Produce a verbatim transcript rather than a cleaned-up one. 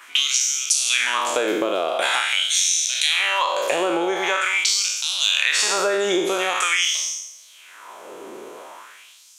tour si docela zajímavá. Tady vypadá. Tak kámo, hele, mohl bych udělat room tour, ale ještě to tady není úplně hotový.